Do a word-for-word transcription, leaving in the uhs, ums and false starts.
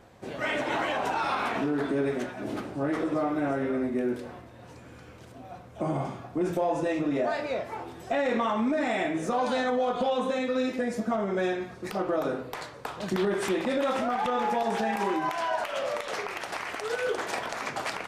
You're getting it. Right about now, you're gonna get it. Oh, where's Balls Dangly at? Right here. Hey, my man, Zoltan Award, Balls Dangly. Thanks for coming, man. This is my brother. Be rich shit. Give it up to my brother, Balls Dangly.